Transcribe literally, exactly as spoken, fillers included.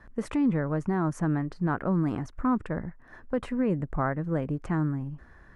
The stranger was now summoned not only as prompter, but to read the part of Lady Townley.